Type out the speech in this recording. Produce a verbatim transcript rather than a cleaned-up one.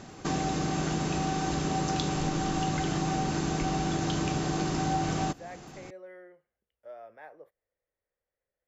Zach Taylor, uh, Matt LaFleur.